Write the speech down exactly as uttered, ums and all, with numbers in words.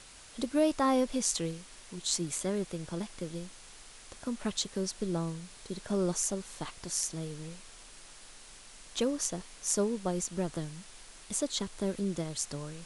and the great eye of history, which sees everything collectively, the Comprachicos belong to the colossal fact of slavery. Joseph, sold by his brethren, is a chapter in their story.